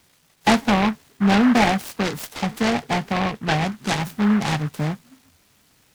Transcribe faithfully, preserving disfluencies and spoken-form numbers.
Ethyl, known best for its tetraethyl lead gasoline additive.